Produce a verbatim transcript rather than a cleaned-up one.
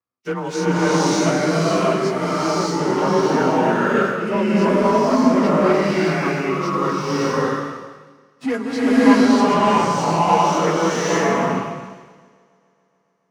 General Sid